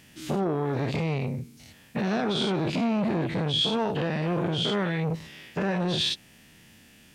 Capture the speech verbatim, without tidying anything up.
for the king. And that was so the king could consult Daniel concerning that his